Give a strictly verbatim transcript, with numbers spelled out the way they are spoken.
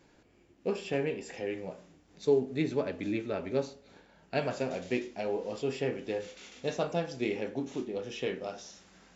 because sharing is caring [what] so this is what I believe lah because I myself I bake I will also share with them then sometimes they have good food they also share with us